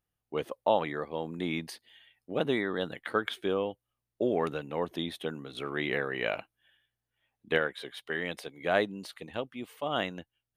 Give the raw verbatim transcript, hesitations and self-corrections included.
with all your home needs, whether you're in the Kirksville or the northeastern Missouri area. Derek's experience and guidance can help you find